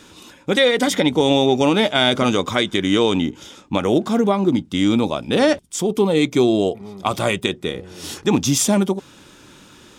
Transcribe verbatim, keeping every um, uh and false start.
で、確かにこう、このね、えー、彼女が書いてるように、まあ、ローカル番組っていうのがね、相当な影響を与えてて、でも実際のところ、